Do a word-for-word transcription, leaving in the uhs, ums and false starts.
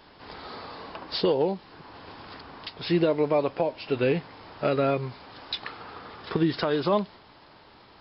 So, see that I've had a potch today, and um, put these tyres on.